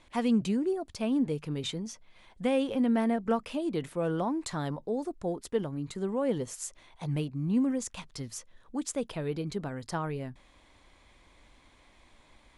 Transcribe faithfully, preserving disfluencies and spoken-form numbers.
Having duly obtained their commissions, they in a manner blockaded for a long time all the ports belonging to the Royalists and made numerous captives, which they carried into Barataria.